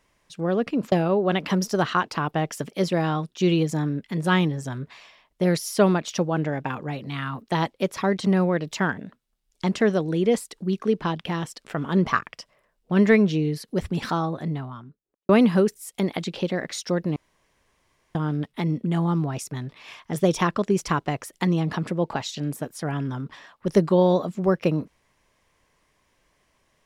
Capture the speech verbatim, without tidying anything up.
we're looking for. So when it comes to the hot topics of Israel, Judaism, and Zionism, there's so much to wonder about right now that it's hard to know where to turn. Enter the latest weekly podcast from Unpacked, Wondering Jews with Michal and Noam. Join hosts and educator extraordinaire Don and Noam Weissman as they tackle these topics and the uncomfortable questions that surround them with the goal of working